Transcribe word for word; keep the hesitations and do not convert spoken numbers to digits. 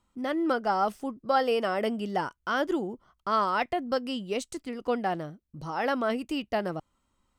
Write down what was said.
ನನ್ ಮಗಾ ಫುಟ್ಬಾಲ್ ಏನ್ ಆಡಂಗಿಲ್ಲಾ ಆದ್ರೂ ಆ ಆಟದ್ ಬಗ್ಗೆ ಎಷ್ಟ್ ತಿಳ್ಕೊಂಡಾನ, ಭಾಳ ಮಾಹಿತಿ ಇಟ್ಟಾನವ.